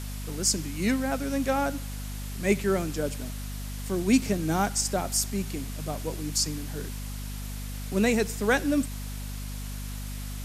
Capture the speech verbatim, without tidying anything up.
to listen to you rather than God, make your own judgment. For we cannot stop speaking about what we've seen and heard. When they had threatened them